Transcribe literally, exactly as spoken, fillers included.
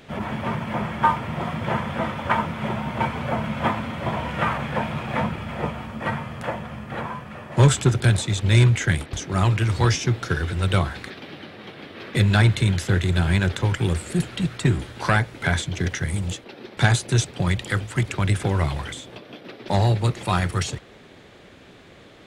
Most of the Pence's named trains rounded Horseshoe Curve in the dark. In nineteen thirty-nine, a total of fifty-two cracked passenger trains passed this point every twenty-four hours, all but five or six.